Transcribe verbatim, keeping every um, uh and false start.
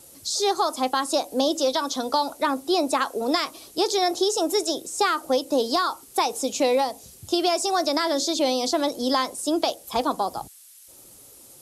事后才发现没结账成功，让店家无奈，也只能提醒自己下回得要再次确认。T V B S 新闻简大城施学员严胜文宜兰新北采访报道。